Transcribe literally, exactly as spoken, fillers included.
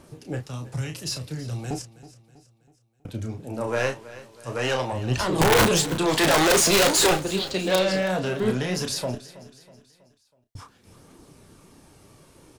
Met dat project is natuurlijk dat mensen moeten doen. En dat wij, dat wij helemaal niet. Aanhouders bedoelt u dan, mensen die dat soort berichten lezen? Ja, ja, de, de lezers van...